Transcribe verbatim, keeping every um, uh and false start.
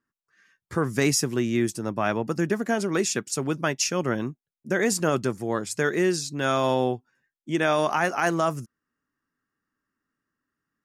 pervasively used in the Bible, but they're different kinds of relationships. So with my children, there is no divorce. There is no, you know, I, I love